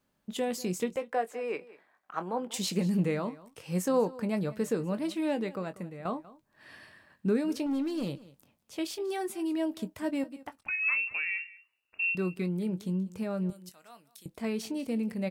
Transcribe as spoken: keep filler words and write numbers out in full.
완주할 수 있을 때까지 안 멈추시겠는데요? 계속 그냥 옆에서 응원해 주셔야 될 것 같은데요. 노용식 님이 칠십 년생이면 기타 배우기 딱. 노규님, 김태원님처럼 기타의 신이 되는 그날